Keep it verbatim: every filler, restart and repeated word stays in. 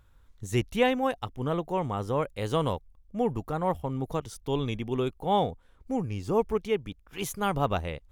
যেতিয়াই মই আপোনালোকৰ মাজৰ এজনক মোৰ দোকানৰ সন্মুখত ষ্টল নিদিবলৈ কওঁ মোৰ নিজৰ প্ৰতিয়েই বিতৃষ্ণাৰ ভাৱ আহে।